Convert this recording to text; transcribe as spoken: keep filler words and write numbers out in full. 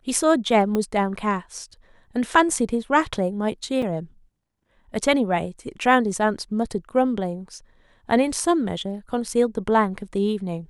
He saw Jem was downcast, and fancied his rattling might cheer him. At any rate, it drowned his aunt's muttered grumblings, and in some measure concealed the blank of the evening.